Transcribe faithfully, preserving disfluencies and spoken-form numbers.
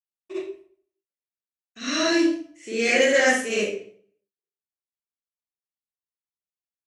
Ay, si eres de las que